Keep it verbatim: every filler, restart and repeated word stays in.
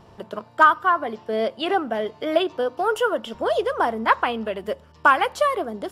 காக்கா வலிப்பு, இரும்பல், இளைப்பு போன்றவற்றுக்கும் இது மருந்தா பயன்படுது. பழச்சாறு வந்து